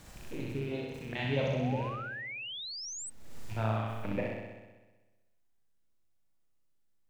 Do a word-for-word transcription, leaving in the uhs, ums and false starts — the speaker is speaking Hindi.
इसलिए मैं भी अपनी हाँ